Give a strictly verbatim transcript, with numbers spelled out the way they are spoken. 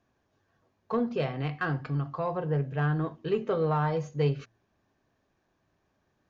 Contiene anche una cover del brano "Little Lies" dei